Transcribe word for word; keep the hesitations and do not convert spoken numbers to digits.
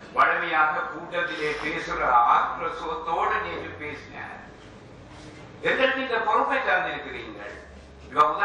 பழமையாக கூட்டத்திலே பேசுற ஆக்ரோஷத்தோடு நேற்று பேசினார். எதற்கு இந்த பொறுப்பை சார்ந்திருக்கிறீர்கள்?